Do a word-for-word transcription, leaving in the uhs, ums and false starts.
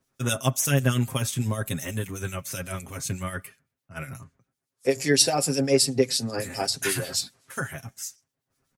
the upside down question mark and ended with an upside down question mark. I don't know. If you're south of the Mason-Dixon line, possibly yes. Perhaps.